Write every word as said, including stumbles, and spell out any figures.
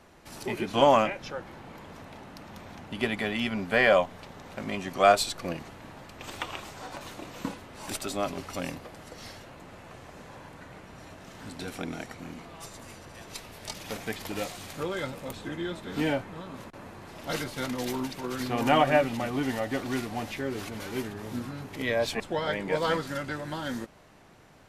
If you blow on it, you get a good even veil. That means your glass is clean. This does not look clean. It's definitely not clean. I fixed it up. Really? A, a studio stand? Yeah. Oh. I just had no room for it anymore. So now I have it in my living room. I got rid of one chair that was in my living room. Mm-hmm. Yeah, that's, that's why. Well, I was going to do it in mine.